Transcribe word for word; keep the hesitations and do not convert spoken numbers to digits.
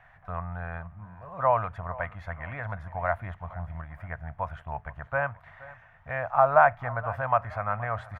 τον ε, ρόλο της Ευρωπαϊκής Αγγελίας με τις δικογραφίες που έχουν δημιουργηθεί για την υπόθεση του ΟΠΕΚΕΠΕ, ε, αλλά και με το θέμα της ανανέωσης της